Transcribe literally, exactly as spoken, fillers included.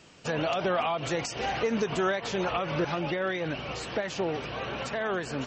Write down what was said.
And other objects in the direction of the Hungarian Special Terrorism